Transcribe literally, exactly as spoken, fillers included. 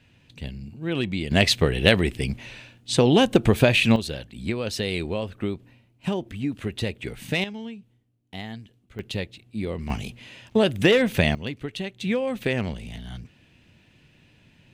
can really be an expert at everything. So let the professionals at U S A A Wealth Group help you protect your family and protect your money. Let their family protect your family. And